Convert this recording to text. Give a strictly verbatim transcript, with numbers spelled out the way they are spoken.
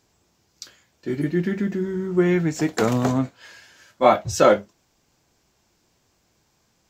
Do do do do do do. Where is it gone? Right. So